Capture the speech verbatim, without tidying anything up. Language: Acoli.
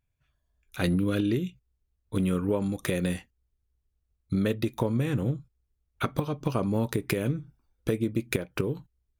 anywali onyo rwom mukene medico meno apoka poka mo keken pe gibi keto